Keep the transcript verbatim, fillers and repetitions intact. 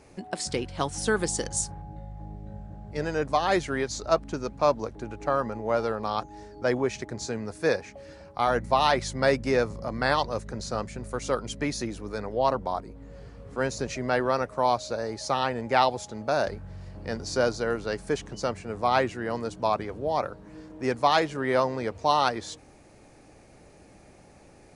of State Health Services. In an advisory, it's up to the public to determine whether or not they wish to consume the fish. Our advice may give amount of consumption for certain species within a water body. For instance, you may run across a sign in Galveston Bay and it says there's a fish consumption advisory on this body of water. The advisory only applies